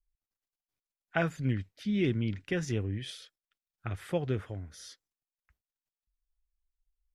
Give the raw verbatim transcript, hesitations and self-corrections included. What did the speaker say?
Avenue Ty-Émile Caseyrus à Fort-de-France